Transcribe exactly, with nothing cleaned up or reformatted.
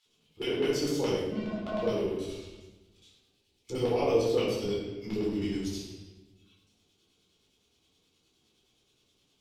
It's just like uh, there's a lot of stuff that movies